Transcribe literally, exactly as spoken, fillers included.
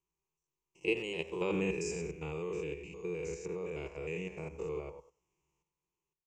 Es actualmente senador del equipo de reserva de la Academia Cantor Laboral.